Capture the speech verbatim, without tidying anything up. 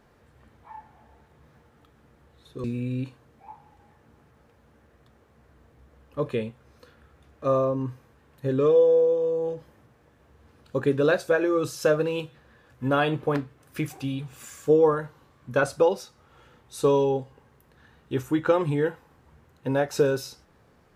So okay, um hello. Okay, the last value is seventy-nine point five four decibels. So if we come here and access